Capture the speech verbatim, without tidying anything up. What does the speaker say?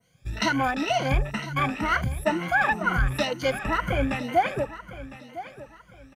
Come on in and have some fun. So just come in and then